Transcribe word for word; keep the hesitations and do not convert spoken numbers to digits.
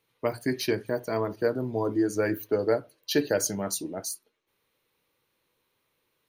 وقتی یک شرکت عملکرد مالی ضعیف دارد چه کسی مسئول است؟